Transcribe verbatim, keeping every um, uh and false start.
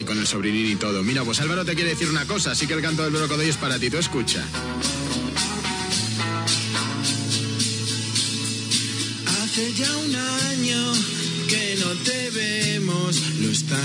Con el sobrinín y todo. Mira, pues Álvaro te quiere decir una cosa. Sí que el canto del Brocodoy es para ti. Tú escucha. Hace ya un año que no te vemos. Lo está